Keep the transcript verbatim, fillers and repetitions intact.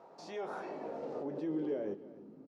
Всех удивляет